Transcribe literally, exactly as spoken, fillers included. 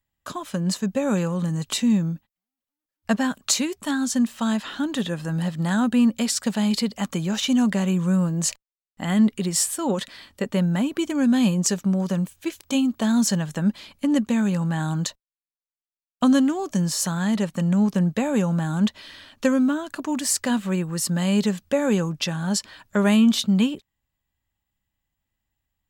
coffins for burial in the tomb. About two thousand five hundred of them have now been excavated at the Yoshinogari ruins, and it is thought that there may be the remains of more than fifteen thousand of them in the burial mound. On the northern side of the northern burial mound, the remarkable discovery was made of burial jars arranged neatly